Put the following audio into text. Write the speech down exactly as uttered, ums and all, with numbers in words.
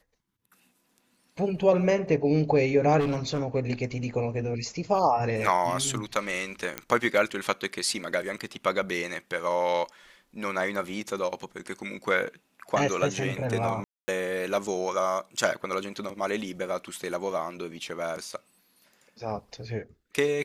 Puntualmente comunque gli orari non sono quelli che ti dicono che dovresti fare. No, mm, assolutamente. Poi più che altro il fatto è che sì, magari anche ti paga bene, però non hai una vita dopo, perché comunque eh, quando la stai sempre gente là. normale lavora, cioè quando la gente normale è libera, tu stai lavorando e viceversa. Esatto, sì. Che,